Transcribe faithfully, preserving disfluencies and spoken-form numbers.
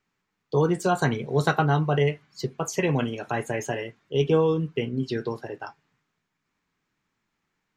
同日朝に大阪難波で出発セレモニーが開催され、営業運転に充当された。